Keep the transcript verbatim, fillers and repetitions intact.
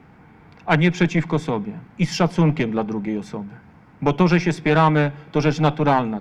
a nie przeciwko sobie i z szacunkiem dla drugiej osoby. Bo to, że się spieramy, to rzecz naturalna.